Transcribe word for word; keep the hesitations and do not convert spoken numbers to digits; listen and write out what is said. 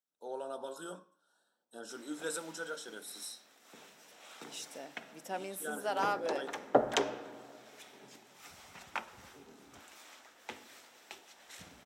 Oğlana bakıyorum. Yani şöyle üflesem uçacak şerefsiz. İşte vitaminsizler yani, abi. Olay.